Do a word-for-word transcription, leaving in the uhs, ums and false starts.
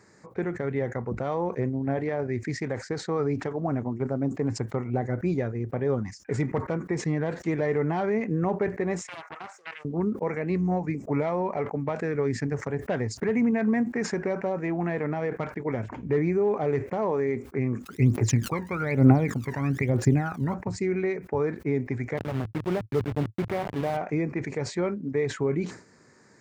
pero que habría capotado en un área de difícil acceso de dicha comuna, concretamente en el sector La Capilla de Paredones. Es importante señalar que la aeronave no pertenece a ningún organismo vinculado al combate de los incendios forestales. Preliminarmente se trata de una aeronave particular. Debido al estado de, en, en que se encuentra la aeronave completamente calcinada, no es posible poder identificar la matrícula, lo que complica la identificación de su origen